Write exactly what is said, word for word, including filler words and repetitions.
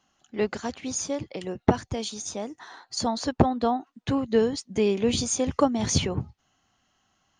Le gratuiciel et le partagiciel sont cependant tous deux des logiciels commerciaux.